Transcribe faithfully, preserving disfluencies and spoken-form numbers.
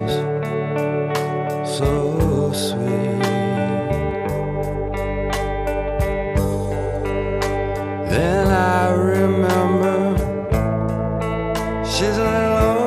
so sweet. Then I remember she's a